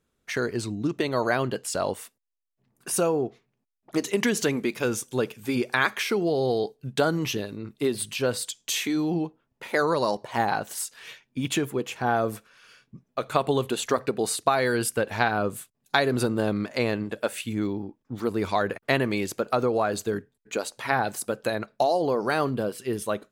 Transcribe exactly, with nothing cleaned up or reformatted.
is looping around itself. So it's interesting because like the actual dungeon is just two parallel paths, each of which have a couple of destructible spires that have items in them and a few really hard enemies, but otherwise they're just paths. But then all around us is like